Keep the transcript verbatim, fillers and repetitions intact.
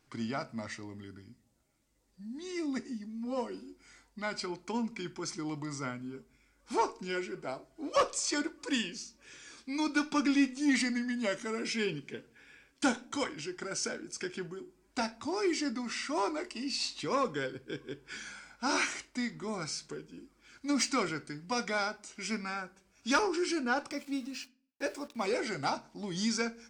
приятно ошеломлены. Милый мой, начал тонко и после лобызания. Вот не ожидал, вот сюрприз. Ну да погляди же на меня хорошенько. Такой же красавец, как и был. Такой же душонок и щеголь. Ах ты, Господи! Ну что же ты, богат, женат? Я уже женат, как видишь. Это вот моя жена Луиза,